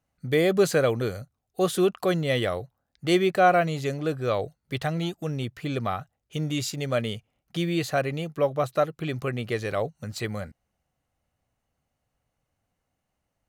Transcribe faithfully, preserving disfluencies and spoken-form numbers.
बे बोसोरावनो अछूत कन्यायाव देविका रानीजों लोगोआव बिथांनि उननि फिल्मआ हिन्दी सिनेमानि गिबि सारिनि ब्लकबास्टार फिल्मफोरनि गेजेराव मोनसेमोन।